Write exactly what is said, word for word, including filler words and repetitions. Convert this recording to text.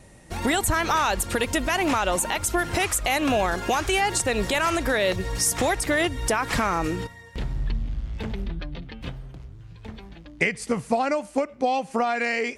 Real-time odds, predictive betting models, expert picks, and more. Want the edge? Then get on the grid. sports grid dot com. It's the final Football Friday